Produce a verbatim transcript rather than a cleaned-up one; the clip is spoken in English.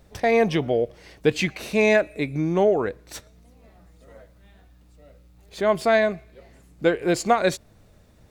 tangible that you can't ignore it. See what I'm saying? There, it's not. It's